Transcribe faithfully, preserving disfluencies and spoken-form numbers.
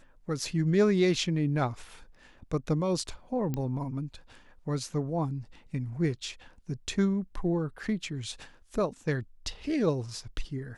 was humiliation enough, but the most horrible moment was the one in which the two poor creatures felt their tails appear